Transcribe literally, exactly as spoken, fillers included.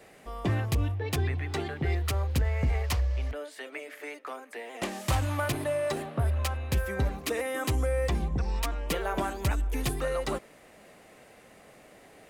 Baby, me no dey complain. You know say me feel content. Bad man day. If you want play, I'm ready. Girl, I want rock you steady.